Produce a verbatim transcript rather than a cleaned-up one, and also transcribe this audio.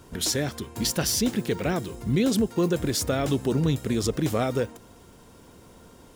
O certo está sempre quebrado, mesmo quando é prestado por uma empresa privada